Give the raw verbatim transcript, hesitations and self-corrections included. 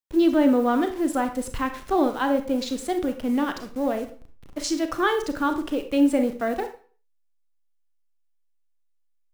Can you blame a woman whose life is packed full of other things she simply cannot avoid if she declines to complicate things any further?